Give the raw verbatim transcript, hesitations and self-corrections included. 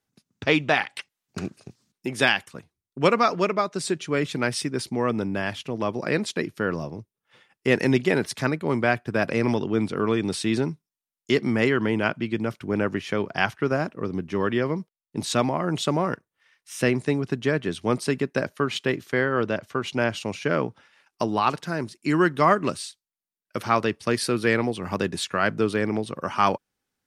paid back. Exactly. What about what about the situation? I see this more on the national level and state fair level. And, and again, it's kind of going back to that animal that wins early in the season. It may or may not be good enough to win every show after that, or the majority of them. And some are and some aren't. Same thing with the judges. Once they get that first state fair or that first national show, a lot of times, irregardless of how they place those animals or how they describe those animals or how